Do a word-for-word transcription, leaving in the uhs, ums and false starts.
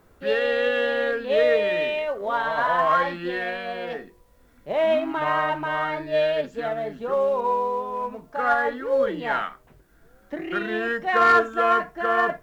别我也，哎妈妈你想想该有呀，три казака